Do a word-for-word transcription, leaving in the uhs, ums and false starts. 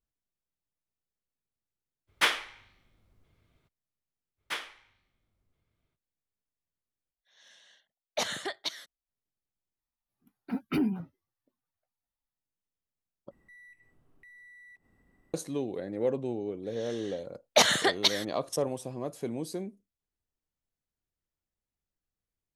سلو يعني برضو اللي هي ال... ال... يعني اكتر مساهمات في الموسم.